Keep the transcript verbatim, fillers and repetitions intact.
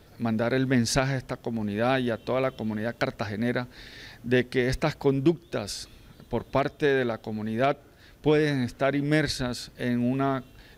Mandar el mensaje a esta comunidad y a toda la comunidad cartagenera de que estas conductas por parte de la comunidad pueden estar inmersas en una